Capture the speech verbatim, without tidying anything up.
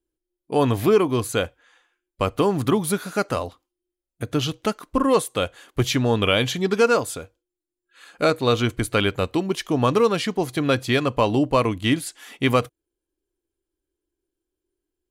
Он выругался, потом вдруг захохотал. Это же так просто! Почему он раньше не догадался? Отложив пистолет на тумбочку, Монро нащупал в темноте на полу пару гильз и воткнул